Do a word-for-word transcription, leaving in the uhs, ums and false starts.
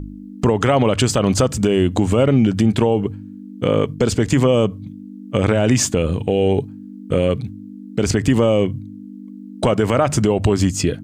programul acesta anunțat de guvern dintr-o uh, perspectivă realistă, o uh, perspectivă cu adevărat de opoziție.